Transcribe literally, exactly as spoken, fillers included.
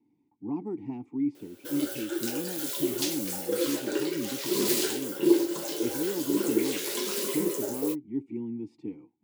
Robert Half research indicates nine out of ten hiring managers are having difficulty hiring. If you are working out, chances are you're feeling this too.